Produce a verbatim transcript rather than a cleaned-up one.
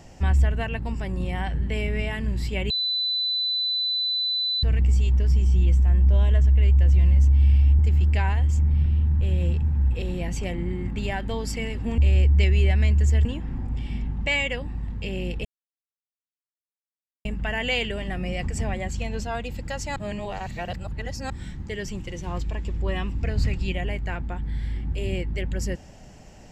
Más tardar la compañía debe anunciar los requisitos y si están todas las acreditaciones certificadas eh, eh, hacia el día doce de junio eh, debidamente cernido, pero eh, en paralelo, en la medida que se vaya haciendo esa verificación, no va a dejar de los interesados para que puedan proseguir a la etapa eh, del proceso.